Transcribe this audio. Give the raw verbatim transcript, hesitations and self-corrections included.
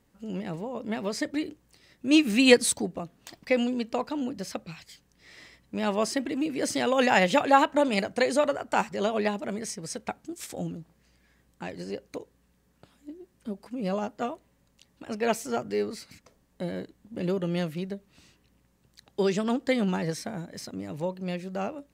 Minha avó, minha avó sempre me via, desculpa, porque me toca muito essa parte. Minha avó sempre me via assim, ela olhava, já olhava para mim, era três horas da tarde, ela olhava para mim assim, você está com fome. Aí eu dizia, tô. Eu comia lá e tal, mas graças a Deus é, melhorou a minha vida. Hoje eu não tenho mais essa, essa minha avó que me ajudava.